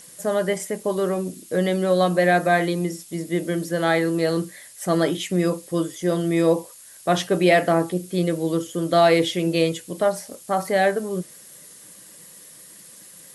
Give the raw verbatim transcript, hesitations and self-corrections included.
Sana destek olurum. Önemli olan beraberliğimiz. Biz birbirimizden ayrılmayalım. Sana iş mi yok, pozisyon mu yok? Başka bir yerde hak ettiğini bulursun. Daha yaşın genç. Bu tarz tavsiyelerde bulun.